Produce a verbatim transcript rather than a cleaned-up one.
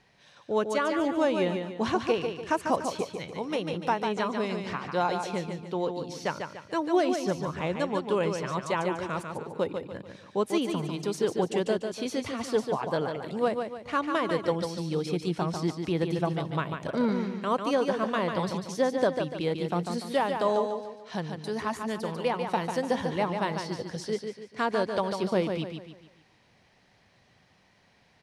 我加入会员，我还要给 Costco 钱呢、欸。我每年办那张会员卡就要一千多以上。那为什么还那么多人想要加入 Costco 会员呢？我自己总结就是，我觉得其实它是划得来的，因为它卖的东西有些地方是别的地方没有卖的。嗯。然后第二个，它卖的东西真的比别的地方，就是虽然都很，就是它是那种量贩，真的很量贩式的，可是它的东西会比。